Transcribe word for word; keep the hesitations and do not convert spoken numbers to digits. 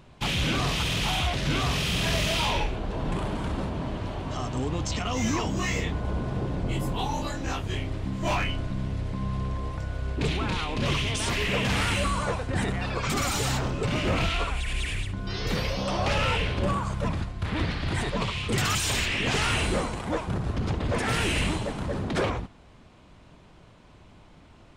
波動の力を見よ。It's all or nothing. Fight! Wow, they came out of